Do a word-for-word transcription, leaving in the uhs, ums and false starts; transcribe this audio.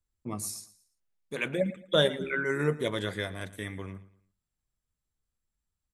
Olmaz. Böyle ben buradayım böyle lölölöp yapacak yani erkeğin burnu.